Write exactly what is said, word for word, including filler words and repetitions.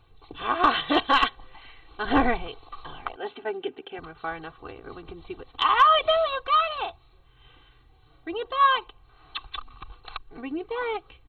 Ah! Alright. Alright, let's see if I can get the camera far enough away everyone can see what... Oh, no, you got it! Bring it back! Bring it back!